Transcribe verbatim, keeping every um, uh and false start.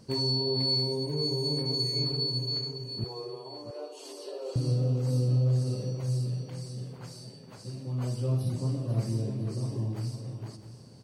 Semua najwa semua tak ada.